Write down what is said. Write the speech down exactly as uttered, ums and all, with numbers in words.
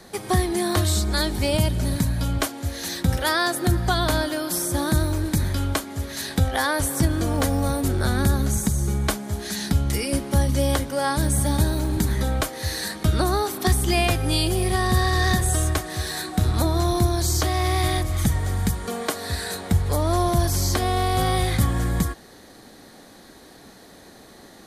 Ты поймешь, наверное, к разным полюсам растянула нас. Ты поверь глазам, но в последний раз, может, позже.